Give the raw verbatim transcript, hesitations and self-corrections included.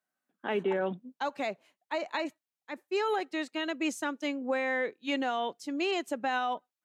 I do. Okay. I, I, I feel like there's going to be something where, you know, to me, it's about